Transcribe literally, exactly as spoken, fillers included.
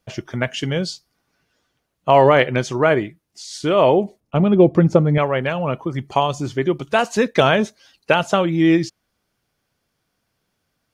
your connection is. All right, and it's ready. So I'm going to go print something out right now. I want to quickly pause this video, but that's it, guys. That's how you